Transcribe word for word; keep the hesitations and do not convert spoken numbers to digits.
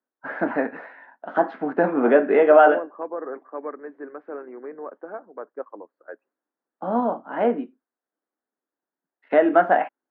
ما حدش مهتم بجد، ايه يا جماعه هو ده؟ الخبر الخبر نزل مثلا يومين وقتها وبعد كده خلاص عادي. اه عادي. تخيل مثلا